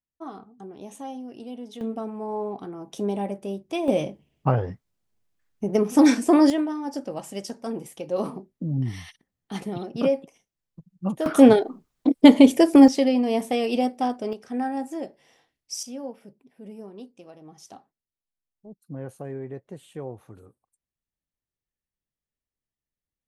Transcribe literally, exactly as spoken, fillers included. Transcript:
まあ、あの、野菜を入れる順番も、あの、決められていて、はい。ででもその、その順番はちょっと忘れちゃったんですけど、うん。あの、入れ、一つの一つの種類の野菜を入れた後に必ず塩をふ振るようにって言われました。一つの野菜を入れて塩を振る。